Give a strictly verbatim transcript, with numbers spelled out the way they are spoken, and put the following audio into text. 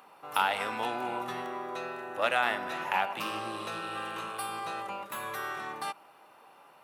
I am old, but I am happy.